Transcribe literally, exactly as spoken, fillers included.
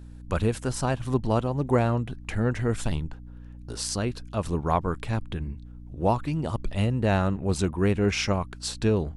But if the sight of the blood on the ground turned her faint, the sight of the robber captain walking up and down was a greater shock still.